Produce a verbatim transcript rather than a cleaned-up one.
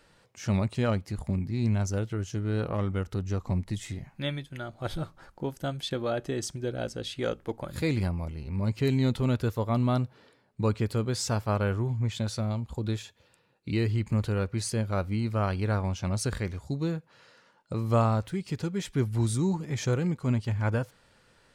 شما که آیتی خوندی، نظرت راجع به آلبرتو جاکومتی چیه؟ نمیدونم، حالا گفتم شباهت اسمی داره ازش یاد بکنیم. خیلی هم عالی. مایکل نیوتن اتفاقا من با کتاب سفر روح میشناسم، خودش یه هیپنوتراپیست قوی و یه روانشناس خیلی خوبه و توی کتابش به وضوح اشاره میکنه که هدف